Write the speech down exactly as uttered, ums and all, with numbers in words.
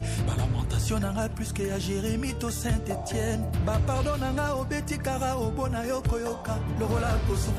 Lamentation nanga plus que ya Jérémy to Saint-Étienne. Ba pardon nanga obeti kara obona yoko yoka. Lokola kosuka